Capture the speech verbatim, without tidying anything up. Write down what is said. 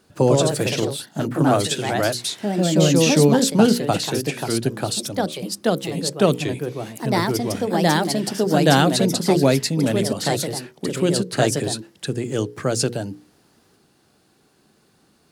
port officials and promoters reps who ensure smooth passage through the customs. It's dodgy. It's dodgy. And out into the waiting minibuses, which were to take us to the Il Presidente.